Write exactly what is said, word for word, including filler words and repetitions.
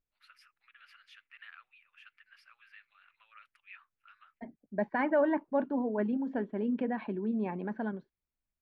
ومسلسل كوميدي مثلا شدنا قوي او شد الناس قوي زي ما ما وراء الطبيعه، فاهمه؟ بس عايزه اقول لك برضه هو ليه مسلسلين كده حلوين، يعني مثلا